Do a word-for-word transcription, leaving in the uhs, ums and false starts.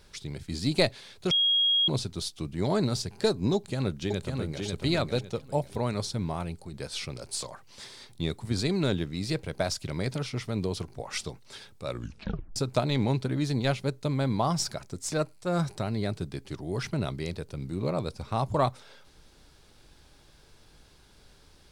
Shtime fizike, të ose të studiojnë nëse këtë nuk janë në gjendje të bëjnë nga shtëpia dhe të ofrojnë ose marrin kujdes shëndetësor. Një kufizim në lëvizje prej pesë kilometrash është vendosur po ashtu. Për se tani mund të lëvizin jashtë vetëm me maska, të cilat tani janë të detyrueshme në ambiente të mbyllura dhe të hapura,